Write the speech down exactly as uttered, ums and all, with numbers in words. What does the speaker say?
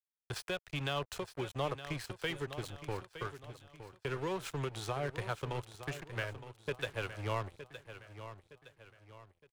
The step he now took was not a piece of favoritism toward the first. It arose from a desire to have the most efficient man at the head of the army.